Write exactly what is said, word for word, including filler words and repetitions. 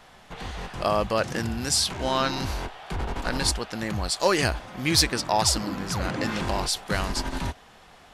Uh, but in this one, I missed what the name was. Oh yeah, music is awesome in these uh, in the boss rounds.